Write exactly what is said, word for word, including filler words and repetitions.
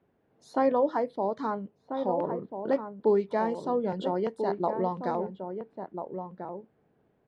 細佬喺火炭荷礫貝街收養左一隻流浪狗